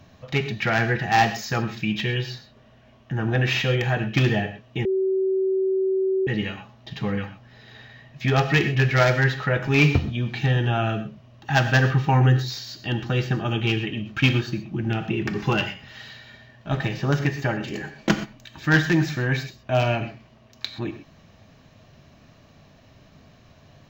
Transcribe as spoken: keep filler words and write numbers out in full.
update the driver to add some features, and I'm going to show you how to do that in video tutorial. If you update the drivers correctly, you can uh, have better performance and play some other games that you previously would not be able to play. Okay, so let's get started here. First things first, uh, wait.